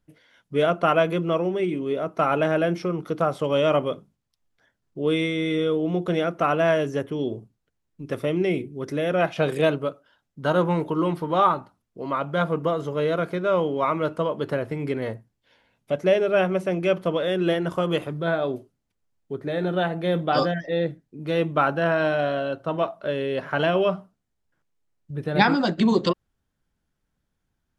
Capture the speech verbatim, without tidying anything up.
بيقطع عليها جبنة رومي، ويقطع عليها لانشون قطع صغيرة بقى، و... وممكن يقطع عليها زيتون. انت فاهمني؟ وتلاقيه رايح شغال بقى، ضربهم كلهم في بعض ومعبيها في اطباق صغيرة كده، وعاملة الطبق بتلاتين جنيه. فتلاقيني رايح مثلا جايب طبقين لان اخويا بيحبها قوي، وتلاقيني رايح جايب اه. بعدها ايه، جايب بعدها طبق إيه حلاوة يا عم بتلاتين. ما تجيبه